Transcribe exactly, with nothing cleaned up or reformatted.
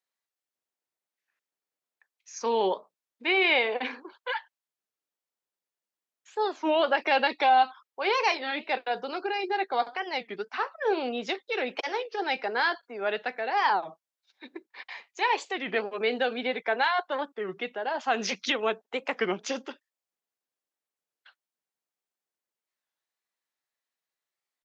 そう。でそうそう、だからだか、親がいないからどのくらいになるか分かんないけど、多分にじゅっキロいかないんじゃないかなって言われたから、じゃあひとりでも面倒見れるかなと思って受けたらさんじゅっキロまでっかく乗っちゃった。